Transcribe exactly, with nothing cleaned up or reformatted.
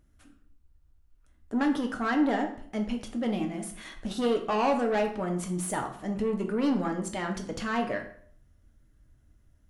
The monkey climbed up and picked the bananas, but he ate all the ripe ones himself and threw the green ones down to the tiger.